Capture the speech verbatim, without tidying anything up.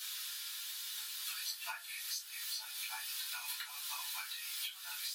So ist Plattix neben seinen leitenden Aufgaben auch weiterhin Journalist.